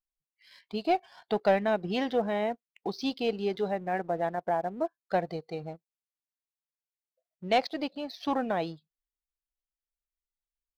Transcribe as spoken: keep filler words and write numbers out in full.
ठीक है? तो कर्णभील जो हैं, उसी के लिए जो है नड़ बजाना प्रारंभ कर देते हैं। नेक्स्ट देखिए सुरनाई।